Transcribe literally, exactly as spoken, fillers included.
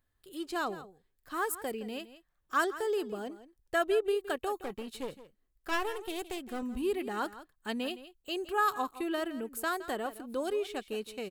ઇજાઓ, ખાસ કરીને આલ્કલી બર્ન, તબીબી કટોકટી છે કારણ કે તે ગંભીર ડાઘ અને ઇન્ટ્રાઓક્યુલર નુકસાન તરફ દોરી શકે છે.